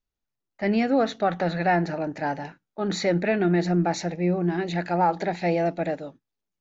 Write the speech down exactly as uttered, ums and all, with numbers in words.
Tenia dues portes grans a l'entrada, on sempre només en va servir una, ja que l'altra feia d'aparador.